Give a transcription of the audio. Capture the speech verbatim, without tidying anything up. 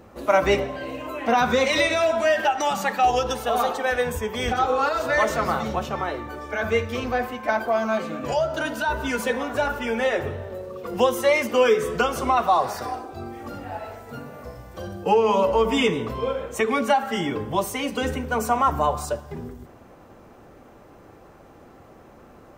Pra ver, pra ver que... Ele não aguenta. Nossa, Cauã do céu, se você estiver vendo esse vídeo, pode chamar, pode chamar ele. Pra ver quem vai ficar com a Ana Júlia. Outro desafio, segundo desafio, nego. Vocês dois, dançam uma valsa. Ô, ô Vini, segundo desafio, vocês dois têm que dançar uma valsa.